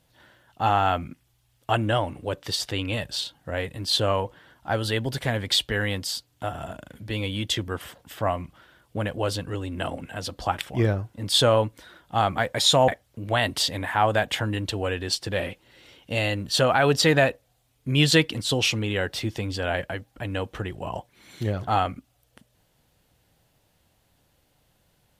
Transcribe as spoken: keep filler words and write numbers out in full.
um, unknown what this thing is, right? And so I was able to kind of experience uh, being a YouTuber f- from when it wasn't really known as a platform. Yeah. And so um, I, I saw it went and how that turned into what it is today. And so I would say that music and social media are two things that I, I, I know pretty well. Yeah. Um,